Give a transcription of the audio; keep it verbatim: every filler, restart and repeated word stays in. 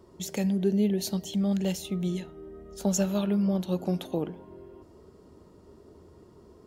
jusqu'à nous donner le sentiment de la subir, sans avoir le moindre contrôle.